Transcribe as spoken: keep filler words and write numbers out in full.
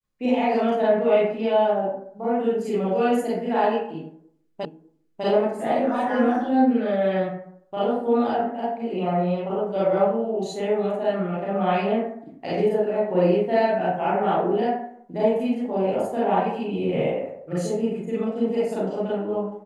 في حاجه مثلا تقعي فيها، برضه انت الموضوع لسه جديد عليكي. فلما تسالي حد مثلا، آه، خلاص هم اكل يعني، خلاص جربوا واشتروا مثلا من مكان معين اجهزه طلعت كويسه باسعار معقوله، ده هيفيدك وهيأثر عليكي. آه، مشاكل كتير ممكن تحصل لا قدر الله.